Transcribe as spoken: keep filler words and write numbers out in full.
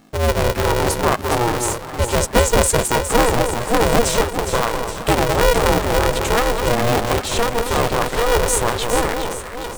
Because businesses that grow grow with Shopify. Get a wider range of travel area at shopify dot com slash work.